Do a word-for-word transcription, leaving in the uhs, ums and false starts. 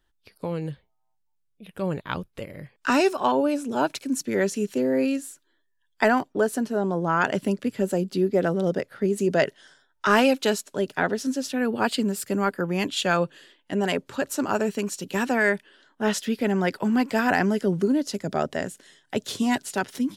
you're going, you're going out there. I've always loved conspiracy theories. I don't listen to them a lot, I think because I do get a little bit crazy, but I have just, like, ever since I started watching the Skinwalker Ranch show, and then I put some other things together last week, and I'm like, oh my God, I'm like a lunatic about this. I can't stop thinking